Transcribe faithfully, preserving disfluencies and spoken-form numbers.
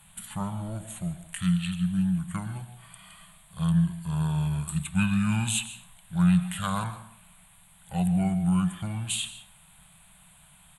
firmware for K G debugging the kernel, and uh, it will use, when it can, outward breakpoints